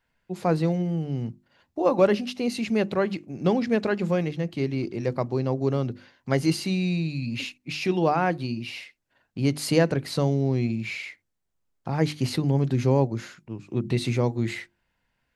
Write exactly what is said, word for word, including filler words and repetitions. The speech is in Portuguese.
fazer um. Pô, agora a gente tem esses Metroid. Não os Metroidvanias, né? Que ele, ele acabou inaugurando. Mas esses estilo Hades e etc. Que são os. Ah, esqueci o nome dos jogos. dos- desses jogos.